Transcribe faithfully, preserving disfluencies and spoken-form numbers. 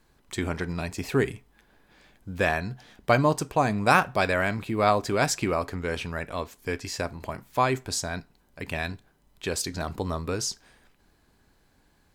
two hundred ninety-three. Then, by multiplying that by their M Q L to S Q L conversion rate of thirty-seven point five percent, again, just example numbers,